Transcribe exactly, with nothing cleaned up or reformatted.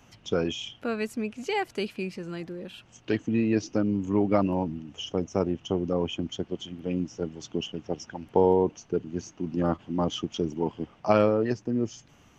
Cześć. Powiedz mi, gdzie w tej chwili się znajdujesz? W tej chwili jestem w Lugano, w Szwajcarii. Wczoraj udało się przekroczyć granicę włosko-szwajcarską po czterdziestu dniach marszu przez Włochy. A jestem już